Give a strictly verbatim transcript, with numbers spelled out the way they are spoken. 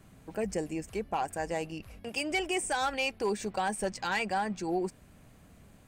होकर जल्दी उसके पास आ जाएगी। किंजल के सामने तोशु का सच आएगा जो